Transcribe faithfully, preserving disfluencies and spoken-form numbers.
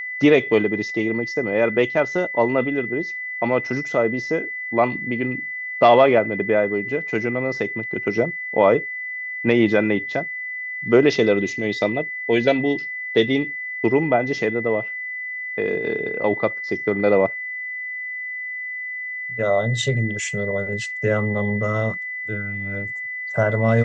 direkt böyle bir riske girmek istemiyor. Eğer bekarsa alınabilir bir risk. Ama çocuk sahibi ise lan bir gün dava gelmedi bir ay boyunca. Çocuğuna nasıl ekmek götüreceğim o ay? Ne yiyeceksin, ne içeceksin? Böyle şeyleri düşünüyor insanlar. O yüzden bu dediğin durum bence şeyde de var. Ee, avukatlık sektöründe de var. Ya aynı şekilde düşünüyorum. Hani ciddi anlamda e, sermaye